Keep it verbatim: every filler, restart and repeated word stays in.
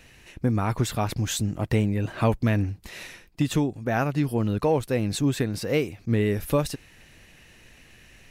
med Markus Rasmussen og Daniel Hauptmann. De to værter de rundede gårsdagens udsendelse af med første